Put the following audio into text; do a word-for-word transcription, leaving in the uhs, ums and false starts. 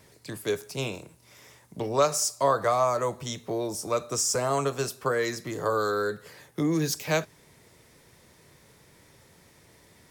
through fifteen. Bless our God, O peoples, let the sound of his praise be heard, who has kept